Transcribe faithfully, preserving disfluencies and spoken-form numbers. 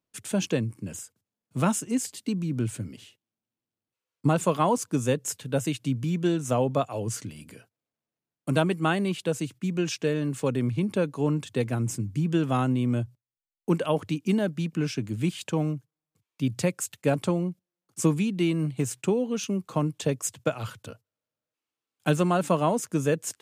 Verständnis. Was ist die Bibel für mich? Mal vorausgesetzt, dass ich die Bibel sauber auslege. Und damit meine ich, dass ich Bibelstellen vor dem Hintergrund der ganzen Bibel wahrnehme und auch die innerbiblische Gewichtung, die Textgattung sowie den historischen Kontext beachte. Also mal vorausgesetzt,